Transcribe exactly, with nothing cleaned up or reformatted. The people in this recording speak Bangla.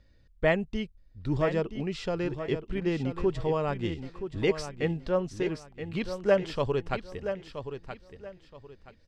প্যান্টিক দুই হাজার উনিশ সালের এপ্রিলে নিখোঁজ হওয়ার আগে লেকস এন্ট্রান্সের গিপসল্যান্ড শহরে থাকতেন।